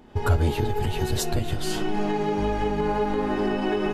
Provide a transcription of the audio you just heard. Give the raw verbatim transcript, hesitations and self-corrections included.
Cabello de brillos destellos.